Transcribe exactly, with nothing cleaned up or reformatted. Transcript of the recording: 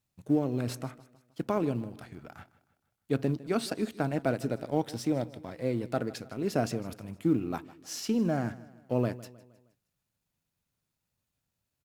kuolleesta ja paljon muuta hyvää. Joten jos sä yhtään epäilet sitä, että onko se siunattu vai ei ja tarvitsetko jotain lisää siunausta, niin kyllä, sinä olet